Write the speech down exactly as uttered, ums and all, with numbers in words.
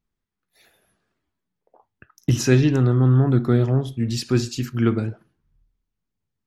Il s'agit d'un amendement de cohérence du dispositif global.